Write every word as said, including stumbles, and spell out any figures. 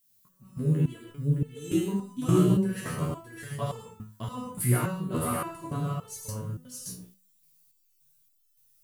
मूल्यम् मूल्यम् एवं दृष्ट्वा अहं व्याकुलः व्याकुलः